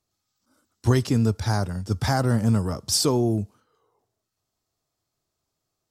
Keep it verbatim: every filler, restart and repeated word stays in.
breaking the pattern. The pattern interrupts. So